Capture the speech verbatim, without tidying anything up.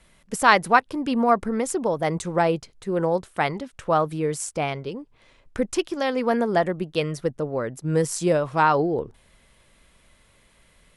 Besides, what can be more permissible than to write to an old friend of twelve years' standing, particularly when the letter begins with the words Monsieur Raoul?